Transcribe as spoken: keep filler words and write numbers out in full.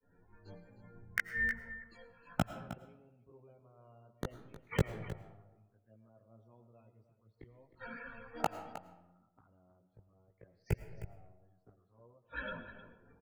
Tenim un problema tècnic que intentem resoldre aquesta qüestió. Ara em sembla que sí que ja està resolt.